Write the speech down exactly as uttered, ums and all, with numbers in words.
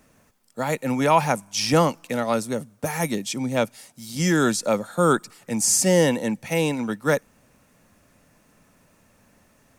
right? And we all have junk in our lives. We have baggage, and we have years of hurt and sin and pain and regret.